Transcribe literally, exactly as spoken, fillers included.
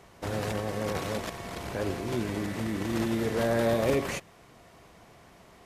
कल्ली रक्ष